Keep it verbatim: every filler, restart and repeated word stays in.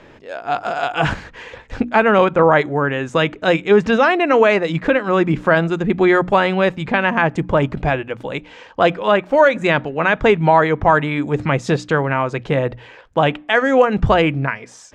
Uh, I don't know what the right word is. Like, like it was designed in a way that you couldn't really be friends with the people you were playing with. You kind of had to play competitively. Like, like for example, when I played Mario Party with my sister when I was a kid, like everyone played nice.